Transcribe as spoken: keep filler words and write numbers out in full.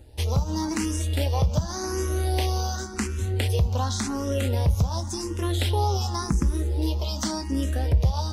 Словно в речке вода. День прошел и назад, день прошел и назад, не придет никогда.